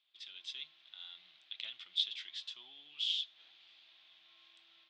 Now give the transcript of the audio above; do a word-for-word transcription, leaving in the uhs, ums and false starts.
utility, um, again from Citrix Tools.